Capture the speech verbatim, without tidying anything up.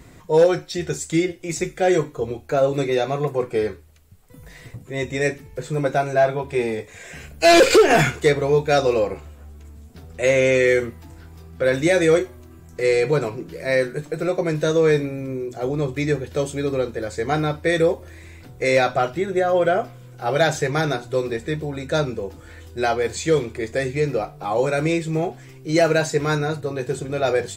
o cheat skill isekai, o como cada uno hay que llamarlo, porque tiene, tiene, es un nombre tan largo que, que provoca dolor. Eh, para el día de hoy, eh, bueno, eh, esto lo he comentado en algunos vídeos que he estado subiendo durante la semana, pero eh, a partir de ahora habrá semanas donde esté publicando la versión que estáis viendo ahora mismo, y habrá semanas donde esté subiendo la versión